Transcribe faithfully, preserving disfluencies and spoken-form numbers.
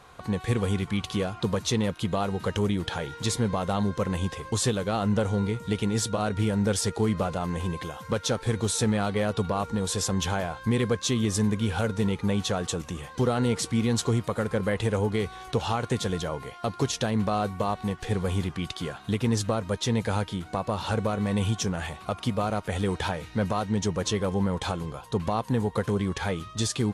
आपने फिर वही रिपीट किया तो बच्चे ने अब की बार वो कटोरी उठाई जिसमें बादाम ऊपर नहीं थे। उसे लगा अंदर होंगे, लेकिन इस बार भी अंदर से कोई बादाम नहीं निकला। बच्चा फिर गुस्से में आ गया तो बाप ने उसे समझाया, मेरे बच्चे, ये जिंदगी हर दिन एक नई चाल चलती है। पुराने एक्सपीरियंस को ही पकड़ कर बैठे रहोगे तो हारते चले जाओगे। अब कुछ टाइम बाद बाप ने फिर वही रिपीट किया, लेकिन इस बार बच्चे ने कहा कि पापा, हर बार मैंने ही चुना है, अब की बार आप पहले उठाए, मैं बाद में जो बचेगा वो मैं उठा लूंगा। तो बाप ने वो कटोरी उठाई जिसके